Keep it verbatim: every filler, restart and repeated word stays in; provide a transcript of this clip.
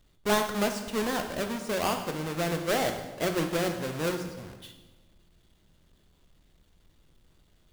Black must turn up every so often in a run of red. Every gambler knows as much.